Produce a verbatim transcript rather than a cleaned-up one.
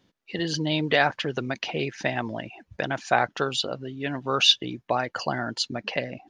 It is named after the Mackay family, benefactors of the University by Clarence Mackay.